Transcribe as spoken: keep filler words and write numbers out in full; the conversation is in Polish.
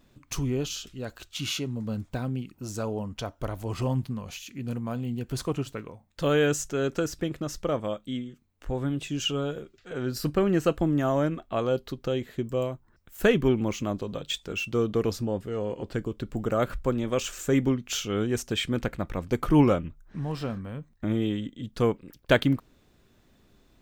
czujesz, jak ci się momentami załącza praworządność i normalnie nie wyskoczysz tego. To jest, to jest piękna sprawa i powiem ci, że zupełnie zapomniałem, ale tutaj chyba Fable można dodać też do, do rozmowy o, o tego typu grach, ponieważ w Fable trzy jesteśmy tak naprawdę królem. Możemy. I, i to takim